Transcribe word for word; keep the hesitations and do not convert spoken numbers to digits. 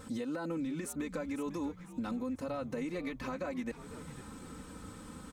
ಎಲ್ಲಾನು ನಿಲ್ಲಿಸಬೇಕಾಗಿರೋದು ನಂಗೊಂಥರ ಧೈರ್ಯ ಗೆಟ್ಟ ಹಾಗಾಗಿದೆ.